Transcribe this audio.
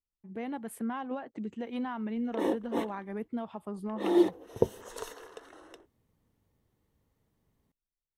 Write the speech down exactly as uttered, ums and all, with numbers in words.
عجبانا، بس مع الوقت بتلاقينا عمالين نرددها وعجبتنا وحفظناها يعني.